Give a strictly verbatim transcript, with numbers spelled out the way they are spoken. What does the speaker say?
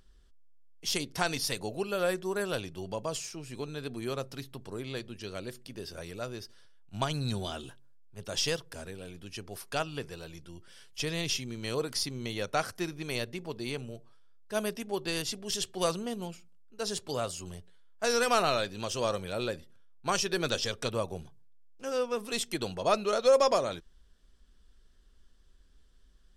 Σεϊτάνη σε κοκούλα, λέει του ρε, λέει του. Ο παπάς σου σηκώνεται που η ώρα τρεις το πρωί, λέει του, και γαλεύκει τις αγελάδες μάνιουαλ. Με τα σέρκα, ρε, λέει του, και ποφκάλεται, λέει του. Και δεν έχει με όρεξη, με για τάχτερη, με για τίποτε, γε μου. Κάμε τίποτε, εσύ που είσαι σπουδασμένος, δεν τα σε σπουδάζουμε. Άρα ρε μάνα, λέει της, μα σοβαρό μιλά, λέει της. Μάχεται με τα σέρκα του ακόμα. Ε, βρίσκει τον παπά, τώρα, τώρα παπά, λέει.